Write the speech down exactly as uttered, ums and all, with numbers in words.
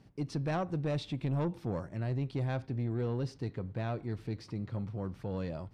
it's about the best you can hope for, and I think you have to be realistic about your fixed income portfolio.